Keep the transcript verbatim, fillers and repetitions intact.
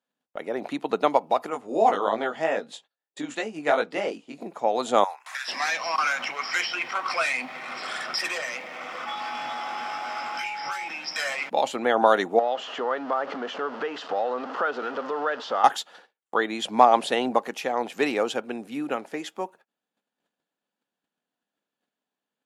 by getting people to dump a bucket of water on their heads. Tuesday, he got a day he can call his own. It's my honor to officially proclaim today Pete Frates Day. Boston Mayor Marty Walsh joined by Commissioner of Baseball and the president of the Red Sox. Frates' mom saying Bucket Challenge videos have been viewed on Facebook